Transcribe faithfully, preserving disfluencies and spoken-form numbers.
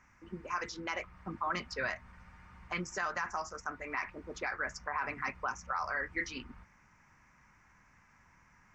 can have a genetic component to it. And so that's also something that can put you at risk for having high cholesterol or your genes.